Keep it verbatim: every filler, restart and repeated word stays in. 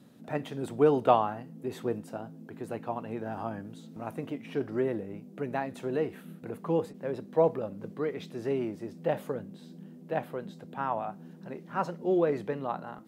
Pensioners will die this winter because they can't heat their homes. And I think it should really bring that into relief. But of course, there is a problem. The British disease is deference, deference to power, and it hasn't always been like that.